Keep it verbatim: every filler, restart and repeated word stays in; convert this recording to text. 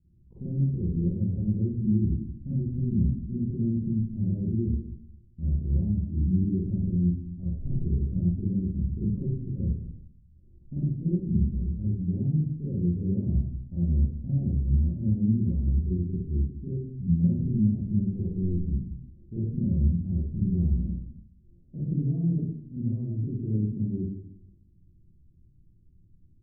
Cornucopia of diverse news, entertainment, information, and ideas. After all, these media companies are peppered across the nation from coast to coast. Unfortunately, as widespread as they are, almost all of them are owned by basically six multinational corporations, what's known as conglomerates. A conglomerate involves a situation in which